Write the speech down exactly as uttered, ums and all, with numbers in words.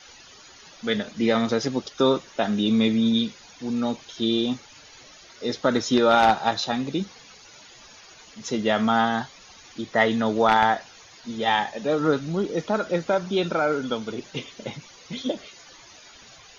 Bueno, digamos, hace poquito también me vi uno que es parecido a, a Shangri, se llama Itai no wa ya, es muy, está, está bien raro el nombre.